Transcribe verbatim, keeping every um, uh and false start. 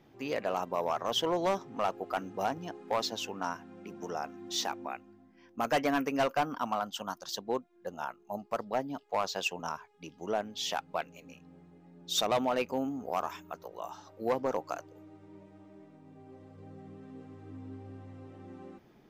Ini adalah bahwa Rasulullah melakukan banyak puasa sunnah di bulan Sya'ban. Maka jangan tinggalkan amalan sunnah tersebut dengan memperbanyak puasa sunnah di bulan Sya'ban ini. Assalamualaikum warahmatullahi wabarakatuh.